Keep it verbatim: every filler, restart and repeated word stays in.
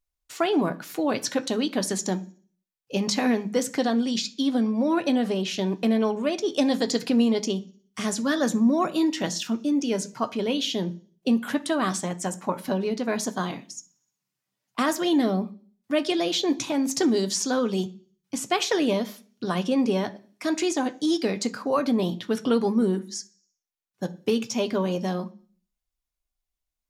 framework for its crypto ecosystem. In turn, this could unleash even more innovation in an already innovative community, as well as more interest from India's population in crypto assets as portfolio diversifiers. As we know, regulation tends to move slowly, especially if, like India, countries are eager to coordinate with global moves. The big takeaway, though: